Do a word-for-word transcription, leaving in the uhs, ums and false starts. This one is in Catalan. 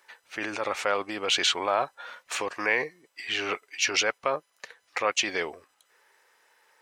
Fill de Rafael Vives i Solà, forner, i Josepa Roig i Déu.